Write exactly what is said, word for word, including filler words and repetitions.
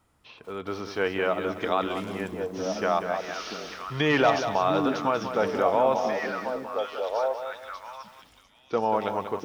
Also das ist ja hier alles gerade Linien, jetzt ist ja... Nee, lass mal, dann schmeiß ich gleich wieder raus. Dann machen wir gleich mal kurz